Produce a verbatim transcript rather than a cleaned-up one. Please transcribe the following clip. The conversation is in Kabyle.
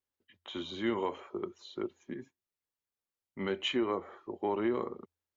Yettezzi ɣef tsertit, mačči ɣef tɣuri.